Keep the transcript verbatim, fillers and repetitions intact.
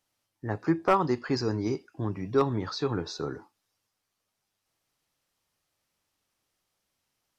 La plupart des prisonniers ont dû dormir sur le sol.